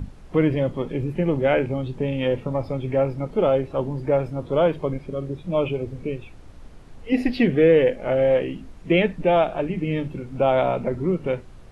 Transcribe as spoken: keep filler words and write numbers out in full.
Por exemplo, existem lugares onde tem é, formação de gases naturais. Alguns gases naturais podem ser alucinógenos, entende? E se tiver é, dentro da, ali dentro da, da gruta